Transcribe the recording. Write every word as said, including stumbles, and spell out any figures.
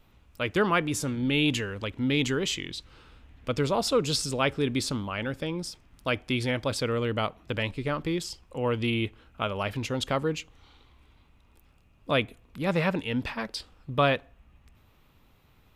Like there might be some major, like major issues, but there's also just as likely to be some minor things, like the example I said earlier about the bank account piece or the uh, the life insurance coverage. Like, yeah, they have an impact, but